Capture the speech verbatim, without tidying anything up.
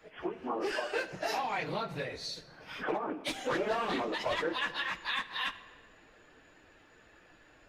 Sweet motherfucker. Oh, I love this. Come on, bring it on, motherfucker.